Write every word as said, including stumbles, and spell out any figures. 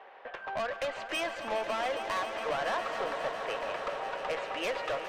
और S P S mobile app द्वारा सुन सकते हैं। S P S dot